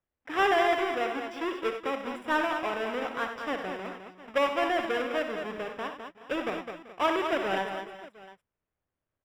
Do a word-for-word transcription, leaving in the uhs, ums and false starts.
ମେଘାଳୟରେ ରହିଛି ଏକ ବିଶାଳ ଅରଣ୍ୟ ଆଚ୍ଛାଦନ, ଗହନ ଜୈବ ବିବିଧତା ଏବଂ ଅନେକ ଜଳାଶୟ।